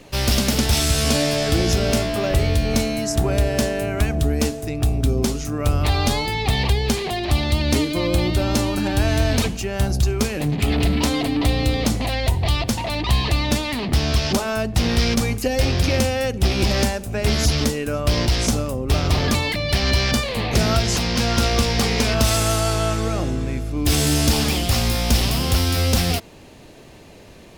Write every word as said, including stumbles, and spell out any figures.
There is a place where everything goes wrong. People don't have a chance to improve. Why do we take it? We have faced it all so long. Cause you know we are only fools.